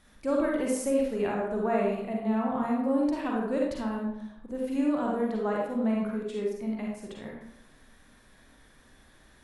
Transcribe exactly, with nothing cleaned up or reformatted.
Gilbert is safely out of the way, and now I am going to have a good time with a few other delightful men creatures in Exeter.